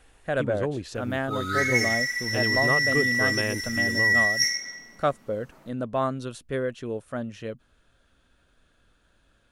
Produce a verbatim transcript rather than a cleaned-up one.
Herebert, a man of holy life who had long been united with the man of God, Cuthbert, in the bonds of spiritual friendship,